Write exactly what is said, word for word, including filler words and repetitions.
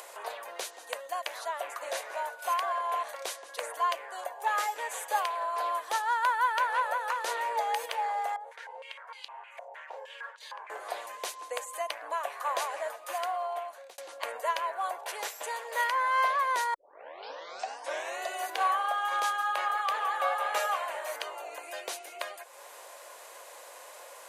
Your love shines still afar, just like the brightest star. They set my heart aglow, and I want you to know.